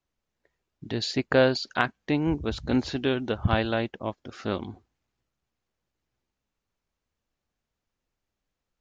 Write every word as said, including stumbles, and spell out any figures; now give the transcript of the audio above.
DeSica's acting was considered the highlight of the film.